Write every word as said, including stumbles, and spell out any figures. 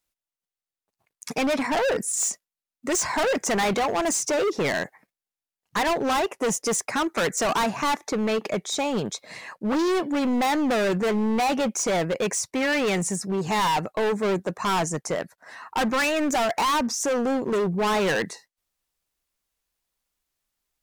And it hurts. This hurts, and I don't want to stay here. I don't like this discomfort, so I have to make a change. We remember the negative experiences we have over the positive. Our brains are absolutely wired